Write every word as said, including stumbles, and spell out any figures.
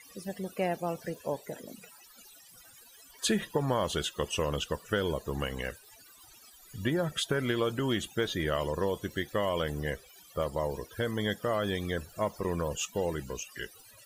Tässä lukee Walfrid Åkerlund. Tsihko maasiskotsonesko kvellatumenge. Diak stellilo dui specialo rootipi kaalenge, tavaurut hemminge kaajenge, apruno skooliboske.